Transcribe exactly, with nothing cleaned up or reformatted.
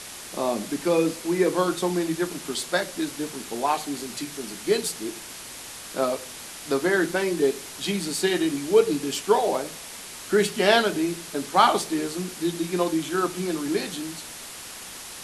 Uh, because we have heard so many different perspectives, different philosophies and teachings against it. Uh, the very thing that Jesus said that he wouldn't destroy, Christianity and Protestantism, you know, these European religions,